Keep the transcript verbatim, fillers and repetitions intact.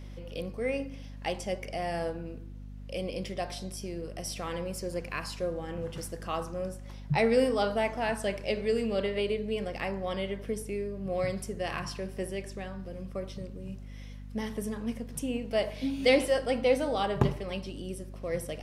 Inquiry. I took um, an introduction to astronomy, so it was like Astro One, which was the cosmos. I really loved that class. Like, it really motivated me, and like I wanted to pursue more into the astrophysics realm, but unfortunately math is not my cup of tea. But there's a, like there's a lot of different like G Es, of course. Like